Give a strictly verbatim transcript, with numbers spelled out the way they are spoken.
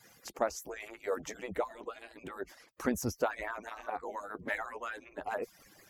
Presley or Judy Garland or Princess Diana or Marilyn. I,